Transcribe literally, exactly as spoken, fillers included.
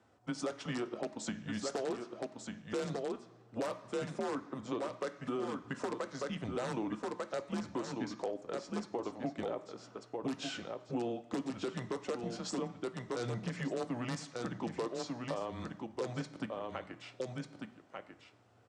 This is actually hopelessly installed, hopelessly installed. What before so the back the before the back is even downloaded, before the back AppleseBus is called as that's part of Hookin app, that's part of which will go to the Debian bug tracking system and give you all the release critical bugs um, on this particular package. On this particular package.